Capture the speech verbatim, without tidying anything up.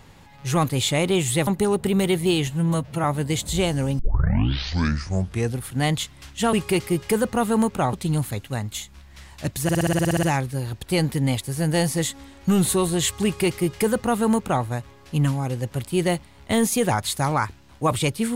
João Teixeira e José vão pela primeira vez numa prova deste género, em João Pedro Fernandes já explica que cada prova é uma prova que tinham feito antes. Apesar de repetente nestas andanças, Nuno Sousa explica que cada prova é uma prova e na hora da partida a ansiedade está lá. O objetivo